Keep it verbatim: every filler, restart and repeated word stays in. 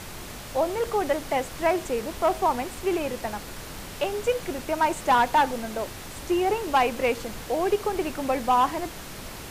ഒന്നിൽ കൂടുതൽ test drive ചെയ്ത് പെർഫോമൻസ് വിലയിരുത്തണം. എൻജിൻ കൃത്യമായി സ്റ്റാർട്ട് ആകുന്നുണ്ടോ, സ്റ്റിയറിംഗ് വൈബ്രേഷൻ, ഓടിക്കൊണ്ടിരിക്കുമ്പോൾ വാഹന